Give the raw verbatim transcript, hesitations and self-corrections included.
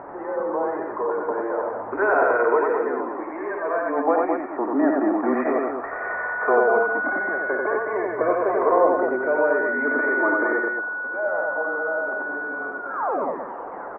Да, Валерий, я на радио Борис, тут местный включил, что теперь просто громко Николай Ефремович.